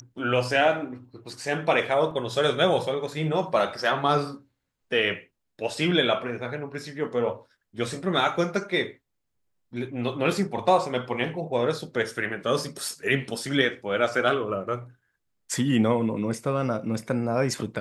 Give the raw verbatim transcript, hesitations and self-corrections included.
lo sean, pues que sea emparejado con usuarios nuevos o algo así, ¿no? Para que sea más eh, posible el aprendizaje en un principio, pero yo siempre me daba cuenta que le- no, no les importaba, se me ponían con jugadores súper experimentados y pues era imposible poder hacer algo, la verdad. Sí, no, no, no estaba na- no está nada